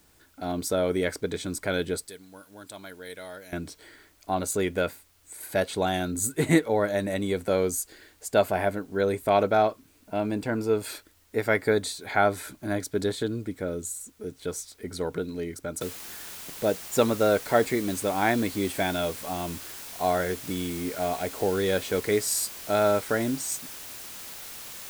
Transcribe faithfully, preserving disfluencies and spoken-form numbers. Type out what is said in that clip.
Um, so the expeditions kind of just didn't weren't, weren't on my radar, and honestly, the f- fetch lands or and any of those stuff I haven't really thought about um, in terms of if I could have an expedition, because it's just exorbitantly expensive. But some of the card treatments that I'm a huge fan of um, are the uh, Ikoria Showcase uh, frames.